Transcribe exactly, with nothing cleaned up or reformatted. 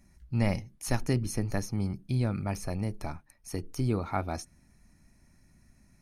Ne, certe mi sentas min iom malsaneta, sed tio havas